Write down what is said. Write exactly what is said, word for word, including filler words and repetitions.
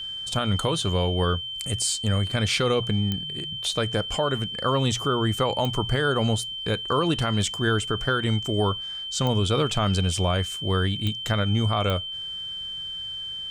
His time in Kosovo, where it's, you know, he kind of showed up, and it's like that part of it early in his career where he felt unprepared, almost at early time in his career has prepared him for some of those other times in his life where he, he kind of knew how to